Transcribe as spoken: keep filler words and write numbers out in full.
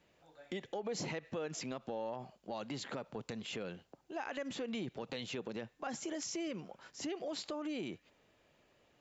It always happens Singapore. Wow, this guy potential. Like Adam Swendi, potential potential, but still the same, same old story.